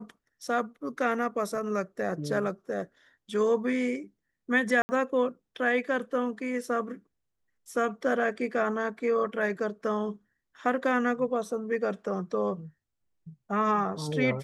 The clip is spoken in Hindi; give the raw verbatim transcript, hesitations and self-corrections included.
सब खाना पसंद लगता है, अच्छा हम्म। लगता है। जो भी मैं ज्यादा को ट्राई करता हूँ कि सब सब तरह की खाना की वो ट्राई करता हूँ, हर खाना को पसंद भी करता हूँ। तो हाँ, हाँ स्ट्रीट यार।